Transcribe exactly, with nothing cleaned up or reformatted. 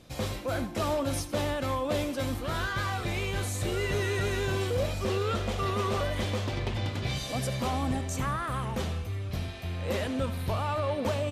We're gonna spread our wings and fly real soon. Once upon a time, in the faraway